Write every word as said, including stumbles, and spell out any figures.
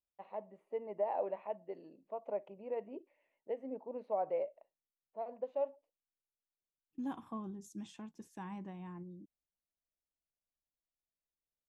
لحد السن ده او لحد الفتره الكبيره دي لازم يكونوا سعداء. فهل ده شرط؟ لا خالص، مش شرط السعادة يعني.